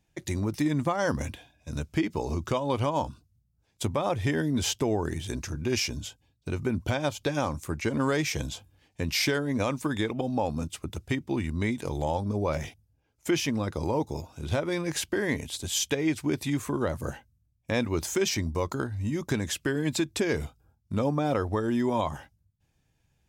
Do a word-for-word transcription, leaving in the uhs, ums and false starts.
connecting with the environment and the people who call it home. It's about hearing the stories and traditions that have been passed down for generations and sharing unforgettable moments with the people you meet along the way. Fishing like a local is having an experience that stays with you forever. And with Fishing Booker, you can experience it too, no matter where you are.